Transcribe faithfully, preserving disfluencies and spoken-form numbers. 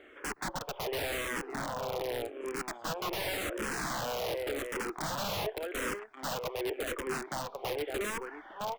Buenísimo.